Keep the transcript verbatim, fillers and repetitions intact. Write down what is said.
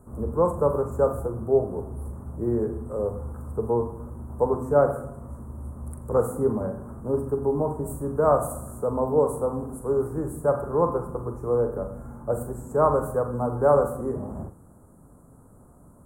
Не просто обращаться к Богу и чтобы получать просимое, но и чтобы мог из себя самого, сам, свою жизнь, вся природа, чтобы человека освещалась и обновлялась, и